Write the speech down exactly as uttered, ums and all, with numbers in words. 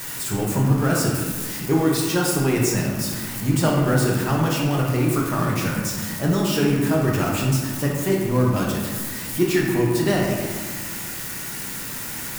It's a rule from Progressive. It works just the way it sounds. You tell Progressive how much you want to pay for car insurance, and they'll show you coverage options that fit your budget. Get your quote today.